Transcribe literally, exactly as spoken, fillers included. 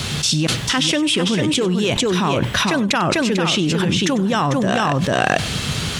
他升学或者就业，就业靠证照，这个是一个很重要的。